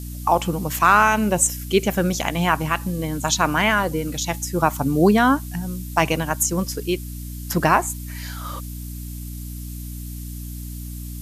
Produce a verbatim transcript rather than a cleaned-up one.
autonome Fahren, das geht ja für mich einher. Wir hatten den Sascha Meyer, den Geschäftsführer von Moja, ähm, bei Generation zu E zu Gast.